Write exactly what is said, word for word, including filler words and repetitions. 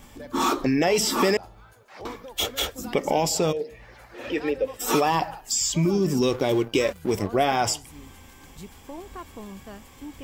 a nice finish, but also give me the flat, smooth look I would get with a rasp.